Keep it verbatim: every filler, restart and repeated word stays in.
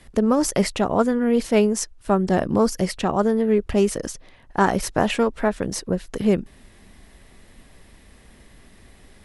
The most extraordinary things from the most extraordinary places are a special preference with him.